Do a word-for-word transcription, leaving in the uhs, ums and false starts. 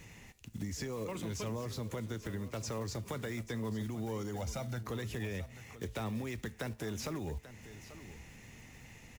Liceo El Salvador San Fuente, Experimental Salvador San Fuente. Ahí tengo mi grupo de WhatsApp del colegio que está muy expectante del saludo.